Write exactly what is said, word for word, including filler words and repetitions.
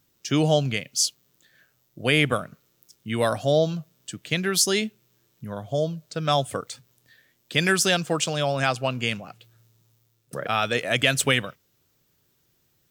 two home games. Weyburn, you are home to Kindersley. You are home to Melfort. Kindersley, unfortunately, only has one game left. Right. Uh, they against Weyburn.